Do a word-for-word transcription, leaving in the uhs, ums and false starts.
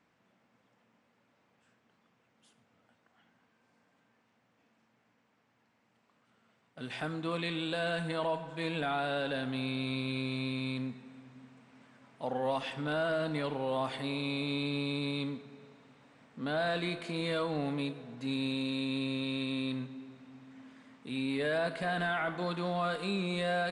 الحمد لله رب العالمين الرحمن الرحيم مالك يوم الدين إياك نعبد وإياك